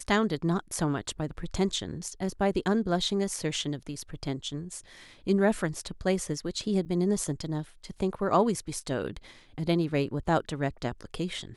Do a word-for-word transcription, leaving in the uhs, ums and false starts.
astounded not so much by the pretensions as by the unblushing assertion of these pretensions in reference to places which he had been innocent enough to think were always bestowed, at any rate without direct application.